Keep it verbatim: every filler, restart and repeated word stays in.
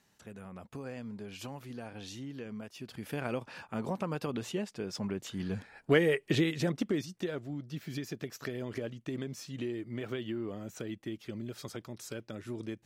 Extrait d'un, d'un poème de Jean Villargil, Mathieu Truffert. Alors, un grand amateur de sieste, semble-t-il. Oui, j'ai, j'ai un petit peu hésité à vous diffuser cet extrait, en réalité, même s'il est merveilleux. Hein. Ça a été écrit en dix-neuf cent cinquante-sept, un jour d'été.